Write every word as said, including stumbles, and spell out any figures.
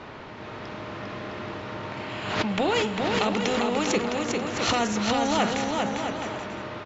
бой Абдурозик Хазбулат.